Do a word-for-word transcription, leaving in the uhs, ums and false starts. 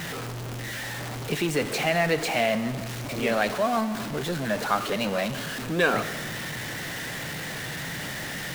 if he's a ten out of ten, and you're like, well, we're just going to talk anyway. No. Like,